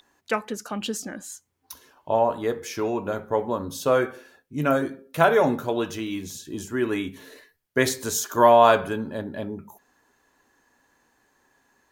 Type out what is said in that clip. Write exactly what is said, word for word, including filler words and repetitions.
doctor's consciousness? Oh, yep, sure, no problem. So, you know, cardio-oncology is, is really best described and, and, and